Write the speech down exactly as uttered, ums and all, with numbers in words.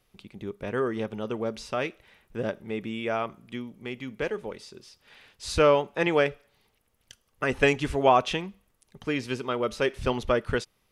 you can do it better, or you have another website that maybe um, do may do better voices. So anyway, I thank you for watching. Please visit my website, films by chris